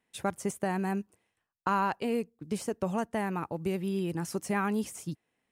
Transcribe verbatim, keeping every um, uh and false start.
švart systémem. A i když se tohle téma objeví na sociálních sítích,